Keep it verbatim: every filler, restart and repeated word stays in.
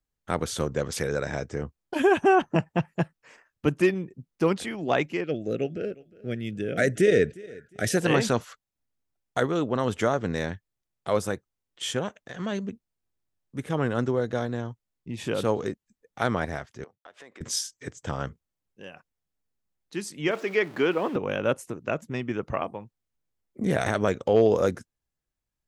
I was so devastated that I had to. But didn't don't you like it a little bit when you do? I did. I said to hey. myself, I really when I was driving there, I was like, should I? Am I be, becoming an underwear guy now? You should. So it, I might have to. I think it's it's time. Yeah. Just you have to get good underwear. That's the that's maybe the problem. Yeah, I have like old like